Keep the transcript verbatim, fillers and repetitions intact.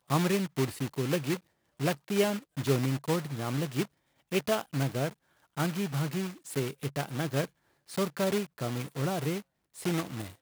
ᱟᱢᱨᱮᱱ ᱯᱩᱲᱥᱤ ᱠᱚ ᱞᱟᱹᱜᱤᱫ ᱞᱟᱹᱠᱛᱤᱭᱟᱱ ᱡᱳᱱᱤᱝ ᱠᱳᱰ ᱧᱟᱢ ᱞᱟᱹᱜᱤᱫ ᱮᱴᱟᱜ ᱱᱟᱜᱟᱨ ᱟᱹᱜᱤᱵᱷᱟᱹᱵᱤ ᱥᱮ ᱮᱴᱟᱜ ᱱᱟᱜᱟᱨ ᱥᱚᱨᱠᱟᱨᱤ ᱠᱟᱹᱢᱤ ᱚᱲᱟᱜ ᱨᱮ ᱥᱮᱱᱚᱜ ᱢᱮ ᱾